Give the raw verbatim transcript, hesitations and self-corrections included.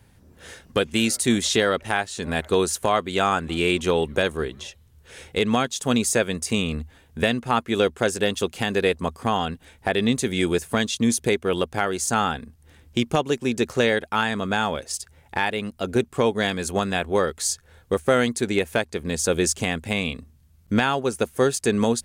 But these two share a passion that goes far beyond the age-old beverage. In March twenty seventeen, then-popular presidential candidate Macron had an interview with French newspaper Le Parisien. He publicly declared, "I am a Maoist," adding, "A good program is one that works," referring to the effectiveness of his campaign. Mao was the first and most